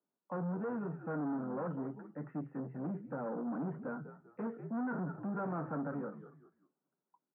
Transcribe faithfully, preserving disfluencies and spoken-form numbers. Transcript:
El model fenomenològic, existencialista o humanista és una ruptura amb els anteriors.